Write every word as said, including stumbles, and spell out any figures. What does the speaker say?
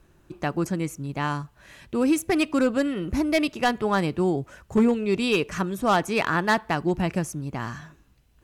있다고 전했습니다. 또 히스패닉 그룹은 팬데믹 기간 동안에도 고용률이 감소하지 않았다고 밝혔습니다.